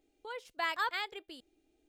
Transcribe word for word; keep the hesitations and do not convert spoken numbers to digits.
push back, up and repeat.